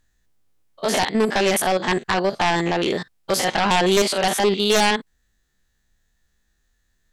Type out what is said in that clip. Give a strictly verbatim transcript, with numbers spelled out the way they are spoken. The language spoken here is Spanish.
O sea, nunca había estado tan agotada en la vida. O sea, trabajaba diez horas al día,